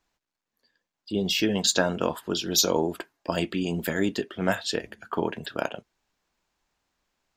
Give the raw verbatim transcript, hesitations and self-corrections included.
The ensuing standoff was resolved by being very diplomatic, according to Adam.